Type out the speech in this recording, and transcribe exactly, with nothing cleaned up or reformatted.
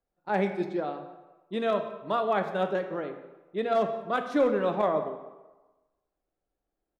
I hate this job. You know, my wife's not that great. You know, my children are horrible.